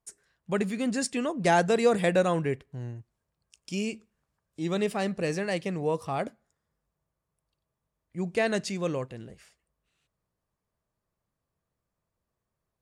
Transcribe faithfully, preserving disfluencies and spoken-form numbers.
but if you can just, you know, gather your head around it, hmm. ki even if I'm present, I can work hard, you can achieve a lot in life.